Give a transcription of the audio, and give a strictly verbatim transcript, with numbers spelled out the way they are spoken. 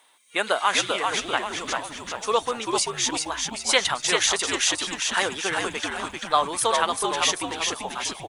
原本二十一人入来入来，除了昏迷不醒的士兵外，现场只有十九人，还有一个人未被抓。老卢搜查了搜查士兵的衣服后发现，